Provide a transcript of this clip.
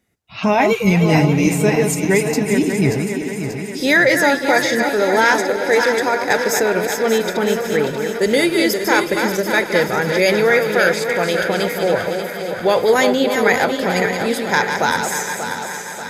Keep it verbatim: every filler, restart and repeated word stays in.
Hi, Amy and Lisa. It's great to be here. Here is our question for the last Appraiser Talk episode of twenty twenty-three. The new use prep becomes effective on January first, twenty twenty-four. What will I need for my upcoming use prep class?